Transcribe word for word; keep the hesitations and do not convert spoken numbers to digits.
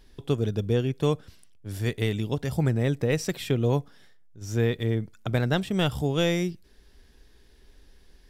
אותו ולדבר איתו, ולראות איך הוא מנהל את העסק שלו, זה הבן אדם שמאחורי